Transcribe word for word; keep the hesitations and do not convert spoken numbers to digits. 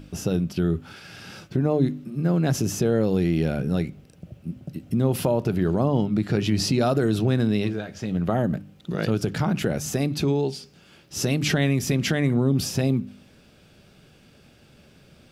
said through through no no necessarily uh, like no fault of your own, because you see others win in the exact same environment. Right. So it's a contrast. Same tools, same training, same training rooms, same